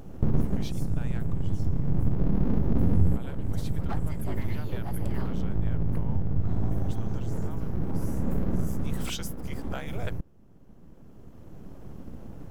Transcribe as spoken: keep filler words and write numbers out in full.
Mówisz inna jakość. Ale właściwie to chyba ja miałem takie wrażenie, bo no też znałem z nich wszystkich najlepiej.